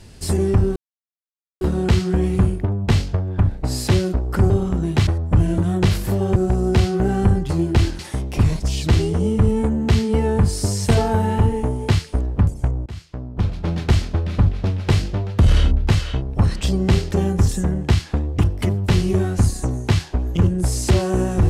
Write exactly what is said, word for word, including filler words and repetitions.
Dancing, it could be us inside.